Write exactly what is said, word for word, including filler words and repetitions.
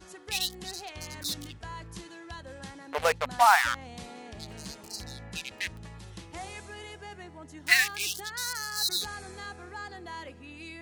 Like the fire. Hey, pretty baby, won't you hold me tight? We're running out, we're running out of here.